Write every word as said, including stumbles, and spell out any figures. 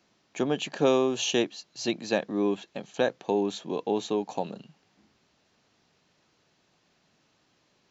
geometrical shapes zigzag roofs and flagpoles were also common